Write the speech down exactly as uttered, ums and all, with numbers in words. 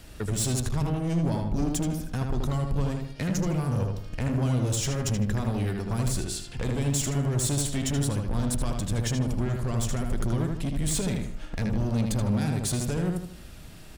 Services cuddle you while Bluetooth, Apple CarPlay, Android Auto, and wireless charging cuddle your devices. Advanced driver assist features like blind spot detection with rear cross traffic alert keep you safe, and BlueLink Telematics is there